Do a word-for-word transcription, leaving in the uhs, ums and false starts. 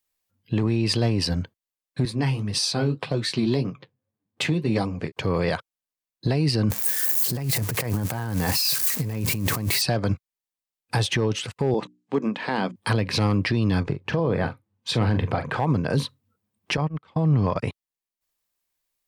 Louise Lazen, whose name is so closely linked to the young Victoria. Lazen later became a baroness in eighteen twenty-seven, as George the Fourth wouldn't have Alexandrina Victoria surrounded by commoners. John Conroy,